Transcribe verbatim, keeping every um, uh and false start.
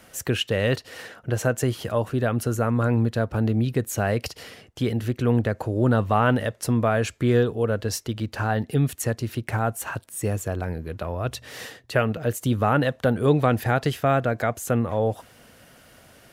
gestellt. Und das hat sich auch wieder im Zusammenhang mit der Pandemie gezeigt. Die Entwicklung der Corona-Warn-App zum Beispiel oder des digitalen Impfzertifikats hat sehr, sehr lange gedauert. Tja, und als die Warn-App dann irgendwann fertig war, da gab es dann auch